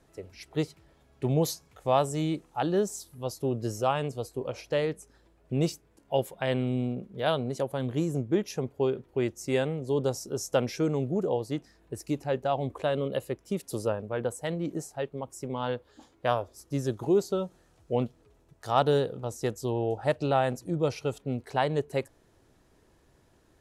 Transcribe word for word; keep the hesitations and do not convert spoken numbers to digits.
Sprich, du musst quasi alles, was du designst, was du erstellst, nicht auf einen, ja, nicht auf einen riesen Bildschirm pro projizieren, so dass es dann schön und gut aussieht. Es geht halt darum, klein und effektiv zu sein, weil das Handy ist halt maximal, ja, diese Größe und gerade was jetzt so Headlines, Überschriften, kleine Texte,